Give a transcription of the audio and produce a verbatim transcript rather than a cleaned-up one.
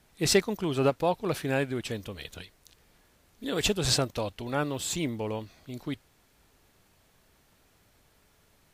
e si è conclusa da poco la finale di duecento metri. millenovecentosessantotto, un anno simbolo in cui